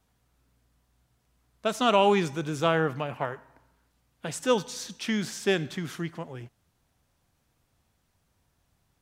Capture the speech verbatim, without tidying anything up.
That's not always the desire of my heart. I still choose sin too frequently.